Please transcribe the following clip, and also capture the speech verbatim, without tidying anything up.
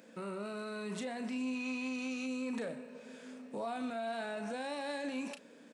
جديد وما ذلك